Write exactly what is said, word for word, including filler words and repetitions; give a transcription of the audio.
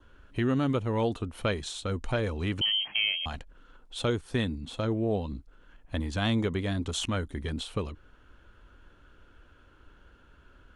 He remembered her altered face, so pale, even night, so thin, so worn, and his anger began to smoke against Philip.